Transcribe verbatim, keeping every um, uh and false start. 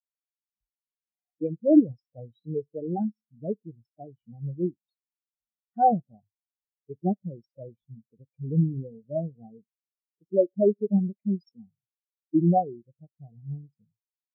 The Emporia station is the last regular station on the route. However, the depot station for the Colonial Railway is located on the coastline, below the Popella Mountains.